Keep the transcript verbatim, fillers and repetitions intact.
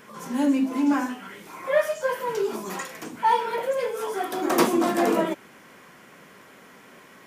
No es mi prima. Pero sí cuesta diez. Ay, ¿no te dices a tu prima?